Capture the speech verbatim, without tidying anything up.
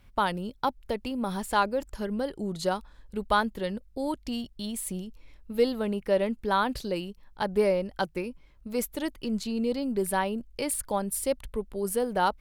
ਪਾਣੀ ਅਪਤਟੀ ਮਹਾਸਾਗਰ ਥਰਮਲ ਊਰਜਾ ਰੂਪਾਂਤਰਣ O T E ਸੀ ਵਿਲਵਣੀਕਰਨ plant ਲਈ ਅਧਿਐਨ ਅਤੇ ਵਿਸਤ੍ਰਿਤ ਇੰਜੀਨੀਅਰਿੰਗ ਡਿਜ਼ਾਈਨ ਇਸ ਕੰਸੈਪਟ ਪ੍ਰਪੋਜ਼ਲ ਦਾ